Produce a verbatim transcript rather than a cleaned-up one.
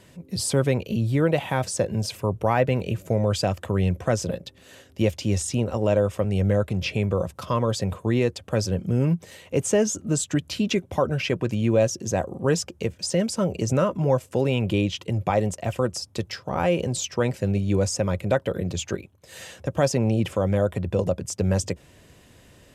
is serving a year and a half sentence for bribing a former South Korean president. The F T has seen a letter from the American Chamber of Commerce in Korea to President Moon. It says the strategic partnership with the U S is at risk if Samsung is not more fully engaged in Biden's efforts to try and strengthen the U S semiconductor industry. The pressing need for America to build up its domestic